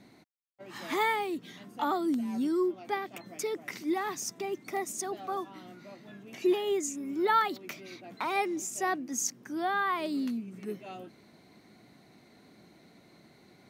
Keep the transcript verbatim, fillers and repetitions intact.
Hey, are you back to Class K Kasopo? Please like and subscribe.